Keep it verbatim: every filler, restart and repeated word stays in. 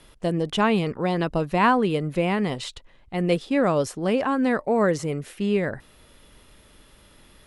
Then the giant ran up a valley and vanished, and the heroes lay on their oars in fear.